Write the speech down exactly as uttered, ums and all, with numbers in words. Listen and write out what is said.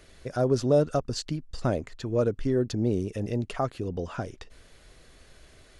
I was led up a steep plank to what appeared to me an incalculable height.